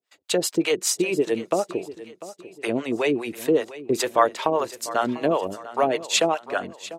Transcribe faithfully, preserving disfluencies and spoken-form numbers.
just to get seated and buckled. The only way we fit is if our tallest son, Noah, rides shotgun.